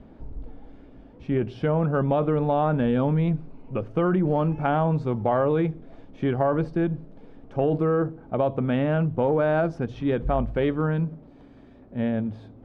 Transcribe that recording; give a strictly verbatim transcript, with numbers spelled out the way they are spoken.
She had shown her mother-in-law, Naomi, the thirty-one pounds of barley she had harvested, told her about the man, Boaz, that she had found favor in, and